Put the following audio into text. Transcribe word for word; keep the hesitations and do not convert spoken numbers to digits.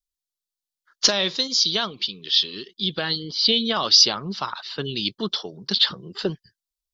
在分析样品时，一般先要想法分离不同的成分。